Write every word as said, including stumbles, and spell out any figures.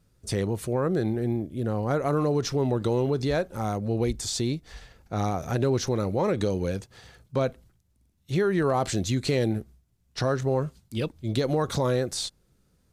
table for him. And, and you know, I, I don't know which one we're going with yet. Uh, we'll wait to see. Uh, I know which one I want to go with. But here are your options. You can charge more. Yep. You can get more clients.